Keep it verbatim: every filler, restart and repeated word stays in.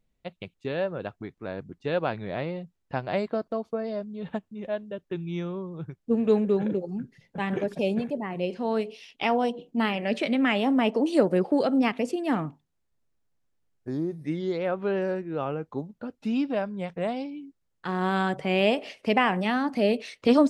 hát nhạc chế, mà đặc biệt là chế bài người ấy: thằng ấy có tốt với em như anh, như anh đã từng yêu. Đúng đúng đúng đúng, toàn có chế những cái bài đấy thôi. Eo ơi, này nói chuyện với mày á, mày cũng hiểu về khu âm nhạc đấy chứ nhở? Ừ, thì em ờ, gọi là cũng có tí về âm nhạc đấy. À thế, thế bảo nhá, thế thế hôm